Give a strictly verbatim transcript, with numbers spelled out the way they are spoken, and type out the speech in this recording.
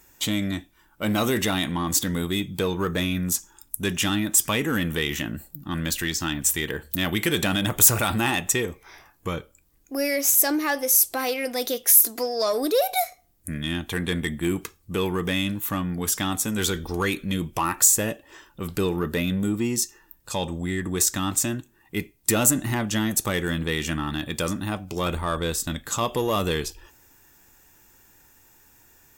Another giant monster movie, Bill Rebane's The Giant Spider Invasion on Mystery Science Theater. Yeah, we could have done an episode on that too, but where somehow the spider like exploded? Yeah, turned into goop. Bill Rebane from Wisconsin. There's a great new box set of Bill Rebane movies called Weird Wisconsin. It doesn't have Giant Spider Invasion on it. It doesn't have Blood Harvest and a couple others.